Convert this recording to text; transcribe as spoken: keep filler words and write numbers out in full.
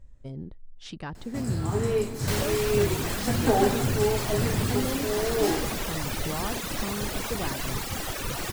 And she got to her knees. And the broad tongue of the wagon